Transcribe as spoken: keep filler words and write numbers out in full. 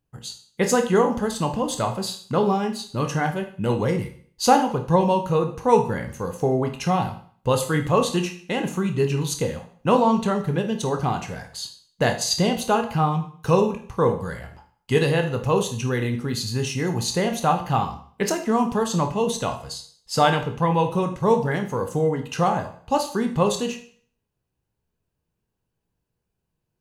It's like your own personal post office. No lines, no traffic, no waiting. Sign up with promo code PROGRAM for a four-week trial, plus free postage and a free digital scale. No long-term commitments or contracts. That's Stamps dot com, code PROGRAM. Get ahead of the postage rate increases this year with Stamps dot com. It's like your own personal post office. Sign up with promo code PROGRAM for a four-week trial, plus free postage